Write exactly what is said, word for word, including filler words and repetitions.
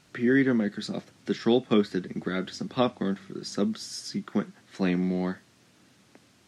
Period of Microsoft. The troll posted and grabbed some popcorn for the subsequent flame war.